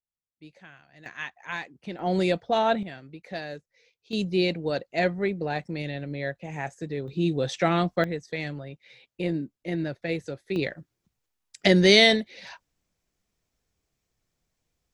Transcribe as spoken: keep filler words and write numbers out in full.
be calm. And I, I can only applaud him because he did what every Black man in America has to do. He was strong for his family in, in the face of fear. And then